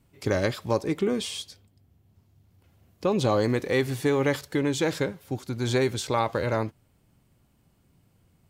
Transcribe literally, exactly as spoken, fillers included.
krijg wat ik lust. Dan zou je met evenveel recht kunnen zeggen, voegde de zevenslaper eraan,